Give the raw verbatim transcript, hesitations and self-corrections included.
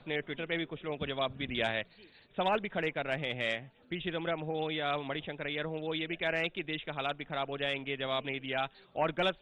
ने ट्विटर पे भी कुछ लोगों को जवाब भी दिया है, सवाल भी खड़े कर रहे हैं। पी चिदम्बरम हो या मणिशंकर अय्यर हो, वो ये भी कह रहे हैं कि देश के हालात भी खराब हो जाएंगे, जवाब नहीं दिया और गलत